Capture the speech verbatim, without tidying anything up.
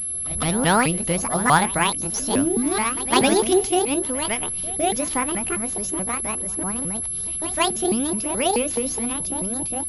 I'm knowing that there's a lot of brightness too. Like when you can tune into it. We were just having a conversation about that this morning. Like, it's like tuning into it, readers who are tuning into it.